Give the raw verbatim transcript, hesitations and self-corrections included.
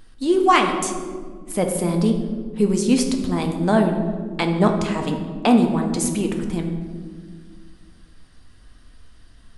"You wait," said Sandy, who was used to playing alone and not having anyone dispute with him.